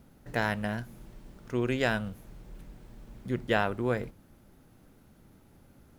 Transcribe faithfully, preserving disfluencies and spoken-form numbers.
การนะรู้หรือยังหยุดยาวด้วย